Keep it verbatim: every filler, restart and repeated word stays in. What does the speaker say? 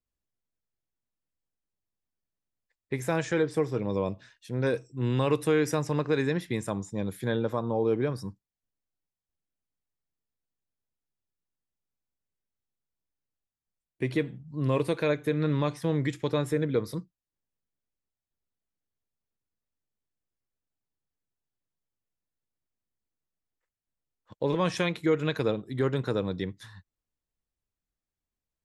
Peki sana şöyle bir soru sorayım o zaman. Şimdi Naruto'yu sen sonuna kadar izlemiş bir insan mısın? Yani finaline falan ne oluyor biliyor musun? Peki Naruto karakterinin maksimum güç potansiyelini biliyor musun? O zaman şu anki gördüğüne kadar, gördüğün kadarını diyeyim.